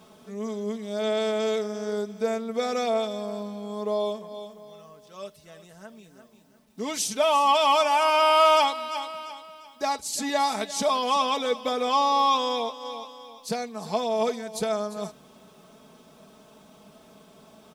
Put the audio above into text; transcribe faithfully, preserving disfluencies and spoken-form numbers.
دلبرم را. مناجات یعنی همین. دوست دارم در سیاه چال بلا تنهای تنها